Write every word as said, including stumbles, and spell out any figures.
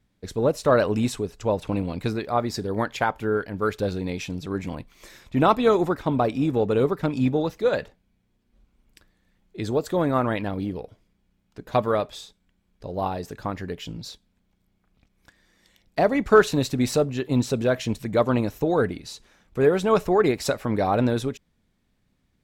But let's start at least with twelve twenty-one, because obviously there weren't chapter and verse designations originally. Do not be overcome by evil, but overcome evil with good. Is what's going on right now evil? The cover-ups, the lies, the contradictions. Every person is to be subject in subjection to the governing authorities, for there is no authority except from God, and those which